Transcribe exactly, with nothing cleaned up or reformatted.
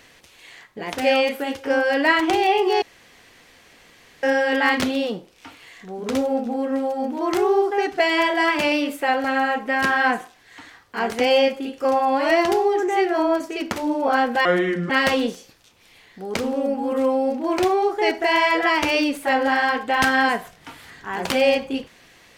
là kêu phải cơ là henge cơ là ni buru buru buru que pela e saladas azeite com erros de los tipuadais buru buru buru que pela e saladas azeite